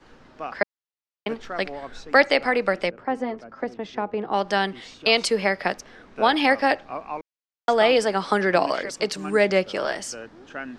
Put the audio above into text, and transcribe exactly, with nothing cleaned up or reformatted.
But like birthday party, birthday presents, Christmas shopping, all done, and two haircuts. One haircut in L A is like a hundred dollars. It's ridiculous.